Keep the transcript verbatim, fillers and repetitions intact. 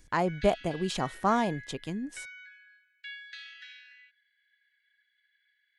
I bet that we shall find chickens.